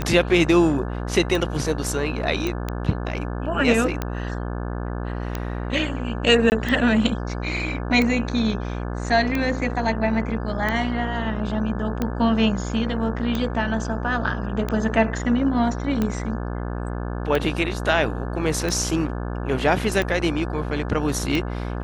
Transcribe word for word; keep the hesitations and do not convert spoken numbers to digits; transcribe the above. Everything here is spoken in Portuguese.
tu já perdeu setenta por cento do sangue, aí, aí morreu. Exatamente. Mas aqui, só de você falar que vai matricular, já, já me dou por convencida, eu vou acreditar na sua palavra. Depois eu quero que você me mostre isso, hein? Pode acreditar, eu vou começar sim. Eu já fiz academia, como eu falei pra você.